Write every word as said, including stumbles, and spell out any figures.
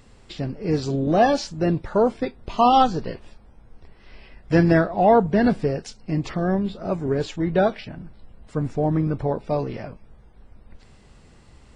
is less than perfect positive, then there are benefits in terms of risk reduction from forming the portfolio.